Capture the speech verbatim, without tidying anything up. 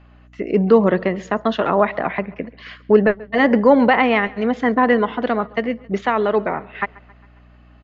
الظهر كانت الساعة اتناشر أو واحدة أو حاجة كده. والبنات جم بقى يعني مثلا بعد المحاضرة ما ابتدت بساعة إلا ربع،